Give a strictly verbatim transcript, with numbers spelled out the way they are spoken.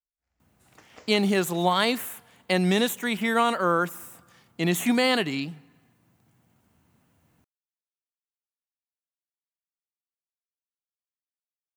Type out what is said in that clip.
In his life and ministry here on earth, in his humanity,